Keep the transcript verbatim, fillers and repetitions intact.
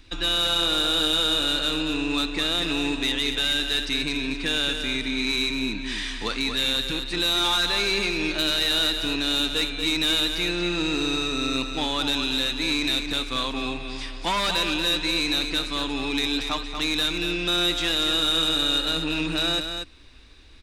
وكانوا بعبادتهم كافرين وإذا تتلى عليهم آياتنا بينات قال الذين كفروا قال الذين كفروا للحق لما جاءهم هذا